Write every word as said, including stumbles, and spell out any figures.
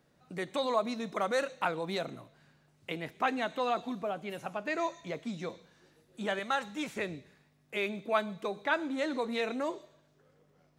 de todo lo habido y por haber al gobierno. En España toda la culpa la tiene Zapatero y aquí yo. Y además dicen, en cuanto cambie el gobierno,